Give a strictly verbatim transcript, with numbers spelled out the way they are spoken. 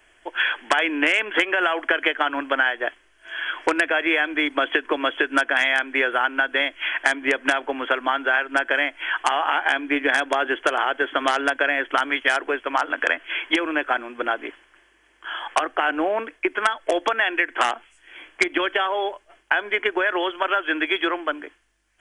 By name single out करके कानून बनाया जाए। उन्होंने कहा जी अहमदी मस्जिद को मस्जिद ना कहें, अहमदी अजान ना दें, अहमदी अपने आप को मुसलमान जाहिर ना करें, अहमदी जो है बाज़ इस्तिलाहात इस्तेमाल ना करें, इस्लामी शआर को इस्तेमाल ना करें, ये उन्होंने कानून बना दिया। और कानून इतना ओपन एंडेड था कि जो चाहो अहमदी की गोया रोजमर्रा जिंदगी जुर्म बन गई।